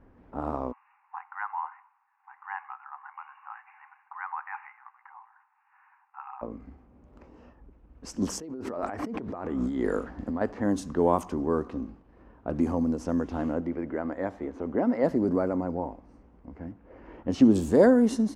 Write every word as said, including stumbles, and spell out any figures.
Uh, my grandma, my grandmother on my mother's side, her name was Grandma Effie, what we call her. Um, stay with her, I think about a year, and my parents would go off to work, and I'd be home in the summertime, and I'd be with Grandma Effie. And so Grandma Effie would write on my wall, okay? And she was very sincere.